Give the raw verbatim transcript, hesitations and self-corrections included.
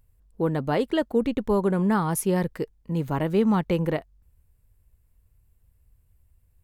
உன்ன பைக்ல கூட்டிட்டு போகணும்னு ஆசையா இருக்கு, நீ வரவே மாட்டேங்கற.